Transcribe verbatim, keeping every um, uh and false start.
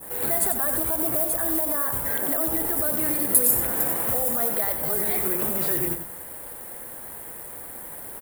Nasa Baguio kami guys, ang lala. Naon yun to Baguio really quick. Oh my God. Oh, really quick.